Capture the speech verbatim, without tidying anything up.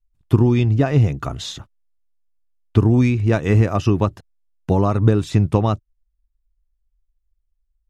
Truin ja Ehen kanssa. Trui ja Ehe asuivat Polarbelsin Tomat